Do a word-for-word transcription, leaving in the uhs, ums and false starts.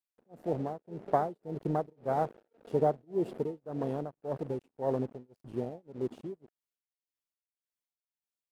conformar com pais tendo que madrugar, chegar duas, três da manhã na porta da escola no começo de ano letivo,